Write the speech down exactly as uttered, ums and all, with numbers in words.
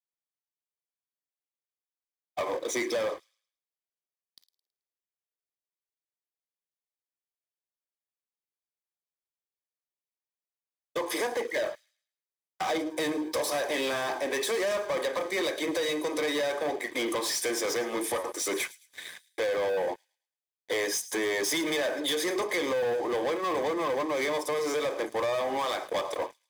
Sí, claro. No, fíjate que hay, en, o sea, en la, de hecho ya, ya a partir de la quinta ya encontré ya como que inconsistencias, ¿eh? Muy fuertes, de hecho. Pero, este, sí, mira, yo siento que lo, lo bueno, lo bueno, lo bueno de Game of Thrones es de la temporada uno a la cuatro.